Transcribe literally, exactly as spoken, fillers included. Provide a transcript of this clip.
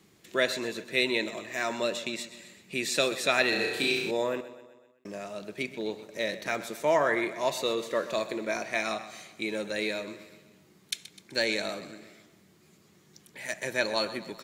expressing his opinion on how much he's he's so excited that Keith won. And, uh, the people at Time Safari also start talking about how, you know, they um, they um, ha have had a lot of people